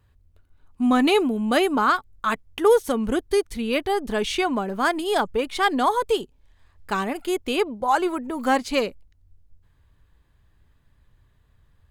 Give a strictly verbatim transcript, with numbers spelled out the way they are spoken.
મને મુંબઈમાં આટલું સમૃદ્ધ થિયેટર દૃશ્ય મળવાની અપેક્ષા નહોતી કારણ કે તે બોલિવૂડનું ઘર છે.